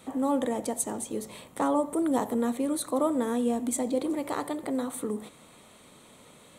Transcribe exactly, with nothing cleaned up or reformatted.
nol derajat Celcius. Kalaupun nggak kena virus corona, ya bisa jadi mereka akan kena flu.